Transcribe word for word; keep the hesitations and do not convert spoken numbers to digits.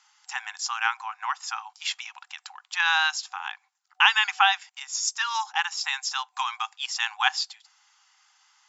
ten minute slowdown going north, so you should be able to get to work just fine. I ninety-five is still at a standstill going both east and west due